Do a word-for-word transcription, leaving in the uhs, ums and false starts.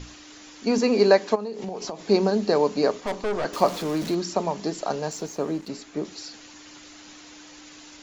Using electronic modes of payment, there will be a proper record to reduce some of these unnecessary disputes.